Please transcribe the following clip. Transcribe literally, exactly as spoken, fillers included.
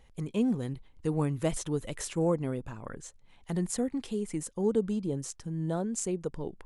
In England, they were invested with extraordinary powers, and in certain cases owed obedience to none save the Pope.